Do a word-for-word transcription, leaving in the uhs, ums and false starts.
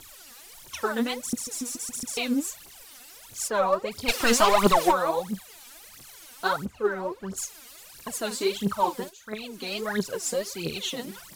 tournament games. So they take place all over the world um, through this association called the Train Gamers Association.